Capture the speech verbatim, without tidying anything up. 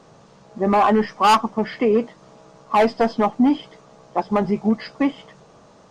Wenn man eine Sprache versteht, heißt das noch nicht, dass man sie gut spricht.